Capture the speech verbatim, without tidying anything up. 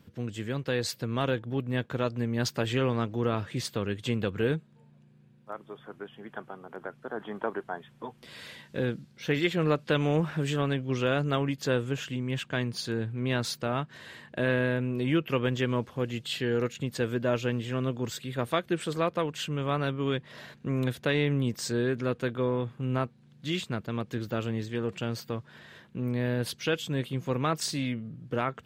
Punkt dziewiąty jest Marek Budniak, radny miasta Zielona Góra, historyk. Dzień dobry. Bardzo serdecznie witam pana redaktora. Dzień dobry państwu. sześćdziesiąt lat temu w Zielonej Górze na ulicę wyszli mieszkańcy miasta. Jutro będziemy obchodzić rocznicę wydarzeń zielonogórskich, a fakty przez lata utrzymywane były w tajemnicy, dlatego na dziś na temat tych zdarzeń jest wielu często sprzecznych informacji, brak